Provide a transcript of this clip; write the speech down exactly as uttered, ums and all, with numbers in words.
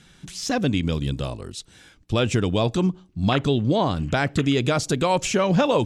seventy million dollars. Pleasure to welcome Michael Whan back to the Augusta Golf Show. Hello,